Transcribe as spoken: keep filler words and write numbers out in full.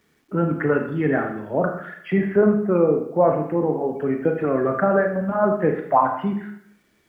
în clădirea lor, ci sunt, cu ajutorul autorităților locale, în alte spații